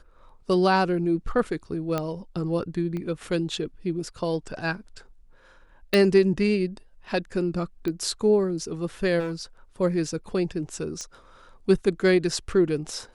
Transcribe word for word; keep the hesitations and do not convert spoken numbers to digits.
The latter knew perfectly well on what duty of friendship he was called to act, and indeed had conducted scores of affairs for his acquaintances with the greatest prudence